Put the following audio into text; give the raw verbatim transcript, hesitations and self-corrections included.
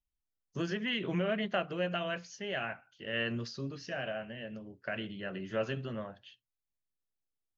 Inclusive, o meu orientador é da U F C A, que é no sul do Ceará, né? No Cariri, ali, Juazeiro do Norte.